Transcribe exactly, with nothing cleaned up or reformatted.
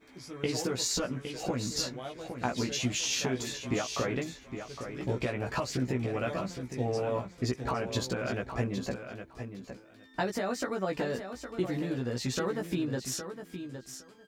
Is there a certain point at which you should be upgrading or getting a custom thing or whatever, or is it kind of just a, an opinion thing? I would say I would start with like a, if you're new to this, you start with a theme that's